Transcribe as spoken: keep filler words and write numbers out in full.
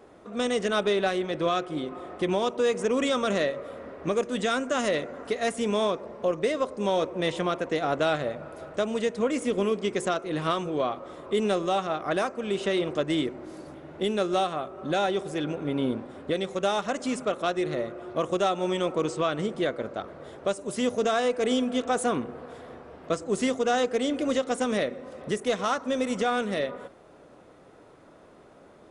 मैंने जनाब इलाही में दुआ की कि मौत तो एक ज़रूरी अमर है, मगर तू जानता है कि ऐसी मौत और बेवक्त मौत में शमातत आदा है। तब मुझे थोड़ी सी गुनूदगी के साथ इल्हाम हुआ, इन्नल्लाह अला कुल्ली शैइन क़दीर, इन्नल्लाह ला युख़्ज़िल मुमिनीन, यानी खुदा हर चीज़ पर कादिर है और खुदा मोमिनों को रुसवा नहीं किया करता। बस उसी खुदाए करीम की कसम, बस उसी खुदाए करीम की मुझे कसम है जिसके हाथ में मेरी जान है